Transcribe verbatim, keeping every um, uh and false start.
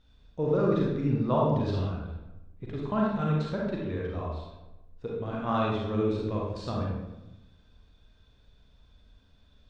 Although it had been long desired, it was quite unexpectedly at last that my eyes rose above the summit.